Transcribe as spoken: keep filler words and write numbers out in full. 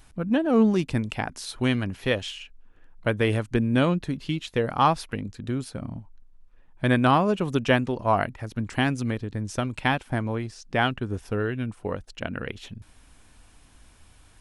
But not only can cats swim and fish, but they have been known to teach their offspring to do so. And a knowledge of the gentle art has been transmitted in some cat families down to the third and fourth generation.